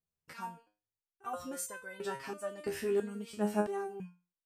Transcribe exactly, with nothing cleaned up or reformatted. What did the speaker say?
kann. Auch Mister Granger kann seine Gefühle nun nicht mehr verbergen.